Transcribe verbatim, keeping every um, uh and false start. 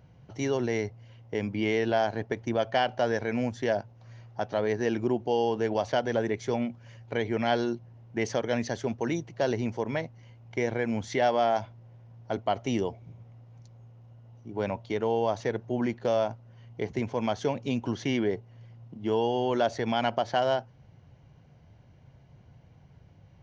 partido le envié la respectiva carta de renuncia a través del grupo de WhatsApp de la dirección regional de esa organización política. Les informé que renunciaba al partido. Y bueno, quiero hacer pública esta información. Inclusive, yo la semana pasada